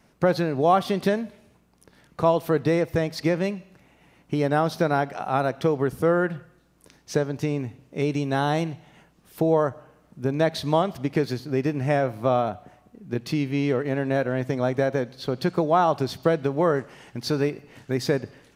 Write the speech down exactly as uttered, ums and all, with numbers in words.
President Washington called for a day of thanksgiving. He announced on, on October third, seventeen eighty-nine, for the next month, because they didn't have uh, the T V or internet or anything like that, that. So it took a while to spread the word. And so they, they said,